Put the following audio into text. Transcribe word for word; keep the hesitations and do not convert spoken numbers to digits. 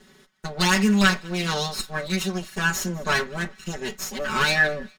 The wagon-like wheels were usually fastened by wood pivots and iron